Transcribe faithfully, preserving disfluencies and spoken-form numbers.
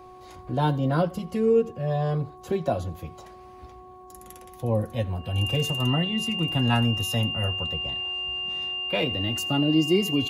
Landing altitude, um, three thousand feet for Edmonton. In case of emergency, we can land in the same airport again. Okay, the next panel is this, which